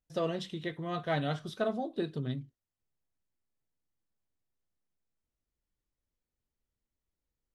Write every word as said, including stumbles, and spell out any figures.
restaurante que quer comer uma carne. Eu acho que os caras vão ter também.